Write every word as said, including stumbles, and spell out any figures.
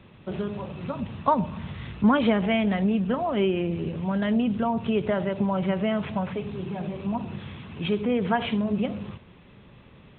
Oh, moi j'avais un ami blanc et mon ami blanc qui était avec moi, j'avais un Français qui était avec moi. J'étais vachement bien.